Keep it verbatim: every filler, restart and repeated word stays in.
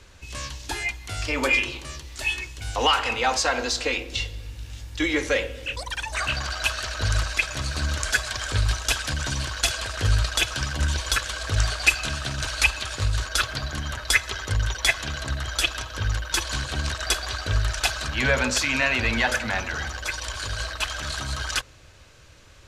Okay, Wiki. A lock in the outside of this cage. Do your thing. You haven't seen anything yet, Commander.